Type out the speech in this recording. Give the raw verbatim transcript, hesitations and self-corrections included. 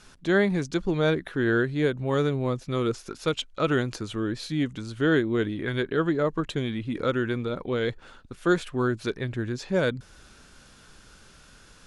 During his diplomatic career, he had more than once noticed that such utterances were received as very witty, and at every opportunity he uttered in that way the first words that entered his head.